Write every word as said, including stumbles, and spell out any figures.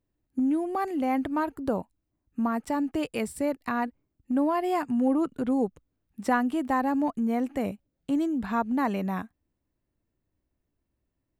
ᱧᱩᱢᱟᱱ ᱞᱮᱱᱰᱢᱟᱨᱠ ᱫᱚ ᱢᱟᱪᱟᱱᱛᱮ ᱮᱥᱮᱫ ᱟᱨ ᱱᱚᱶᱟ ᱨᱮᱭᱟᱜ ᱢᱩᱲᱩᱫ ᱨᱩᱯ ᱡᱟᱸᱜᱮ ᱫᱟᱨᱟᱢᱚᱜ ᱧᱮᱞᱛᱮ ᱤᱧᱤᱧ ᱵᱷᱟᱵᱽᱱᱟ ᱞᱮᱱᱟ ᱾